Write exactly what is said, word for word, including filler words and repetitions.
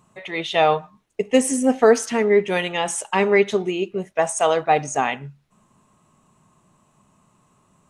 Victory Show. If this is the first time you're joining us, I'm Rachel League with Bestseller by Design.